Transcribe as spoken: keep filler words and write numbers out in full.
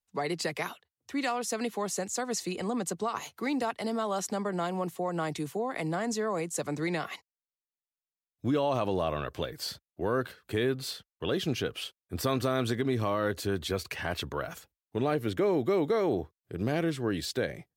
Right at checkout. three dollars and seventy-four cents service fee and limits apply. Green Dot N M L S number nine one four nine two four and nine zero eight seven three nine. We all have a lot on our plates. Work, kids, relationships. And sometimes it can be hard to just catch a breath. When life is go, go, go, it matters where you stay.